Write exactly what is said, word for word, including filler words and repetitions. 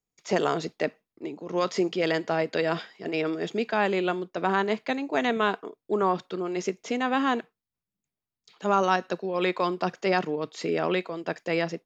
Siellä on sitten niin kuin ruotsin kielen taitoja ja niin on myös Mikaelilla, mutta vähän ehkä niin kuin enemmän unohtunut, niin sitten siinä vähän tavallaan, että kun oli kontakteja Ruotsiin ja oli kontakteja sit